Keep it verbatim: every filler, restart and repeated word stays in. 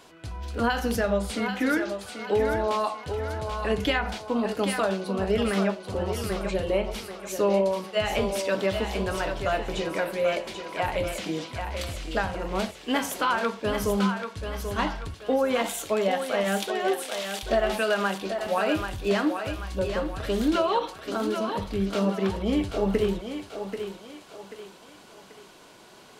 Den här tycker jag var superkul. Och jag vet inte, jag på en måte kan style den som jag vill, men Jakob och masse forskjellig. Så jeg elsker at de har fått inn den merket der på Gymcar, fordi jeg elsker klærne våre. Neste er oppe en sånn her. Oh yes, oh yes, oh yes, oh yes. Det er fra det merket Quai igjen. Det er briller. Det er liksom et vit å ha briller i, og briller, og briller.